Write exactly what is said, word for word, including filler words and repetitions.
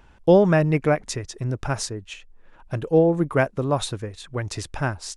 All men neglect it in the passage, and all regret the loss of it when 'tis past.